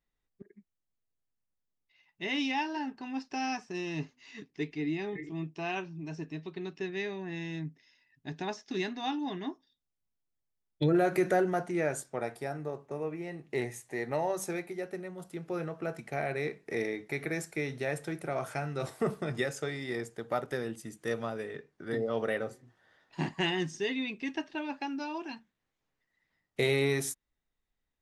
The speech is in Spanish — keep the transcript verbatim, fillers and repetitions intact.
Hey Alan, ¿cómo estás? Eh, te quería preguntar, hace tiempo que no te veo. Eh, ¿estabas estudiando algo, no? Hola, ¿qué tal, Matías? Por aquí ando, ¿todo bien? Este, no, se ve que ya tenemos tiempo de no platicar, ¿eh? Eh, ¿qué crees que ya estoy trabajando? Ya soy, este, parte del sistema de, de obreros. ¿En serio? ¿En qué estás trabajando ahora?